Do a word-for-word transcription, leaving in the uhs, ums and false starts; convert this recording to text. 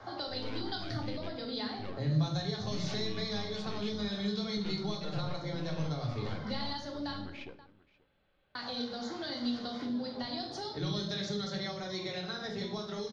veintiuno, fíjate cómo llovía, ¿eh? Empataría José Vega, ahí lo estamos viendo en el minuto veinticuatro, estaba prácticamente a puerta vacía. Ya en la segunda, el dos uno en el minuto cincuenta y ocho. Y luego el tres uno sería obra de Iker Hernández y el cuatro uno.